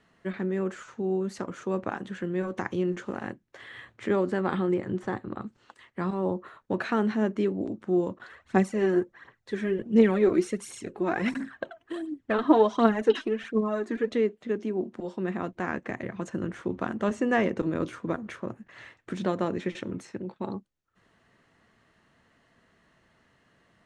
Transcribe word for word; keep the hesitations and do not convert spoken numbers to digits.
还没有出小说版，就是没有打印出来，只有在网上连载嘛。然后我看了他的第五部，发现就是内容有一些奇怪，然后我后来就听说，就是这这个第五部后面还要大改，然后才能出版，到现在也都没有出版出来，不知道到底是什么情况。